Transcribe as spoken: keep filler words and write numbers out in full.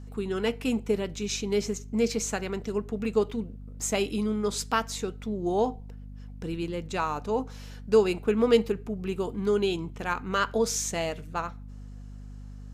qui non è che interagisci necess- necessariamente col pubblico, tu sei in uno spazio tuo privilegiato dove in quel momento il pubblico non entra ma osserva.